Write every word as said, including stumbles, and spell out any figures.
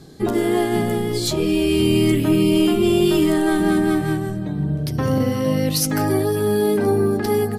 Deci